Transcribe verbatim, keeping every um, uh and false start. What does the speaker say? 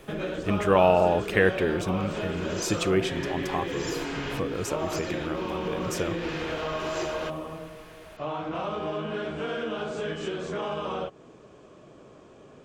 and draw characters and, and situations on top of photos that we've taken around London. So.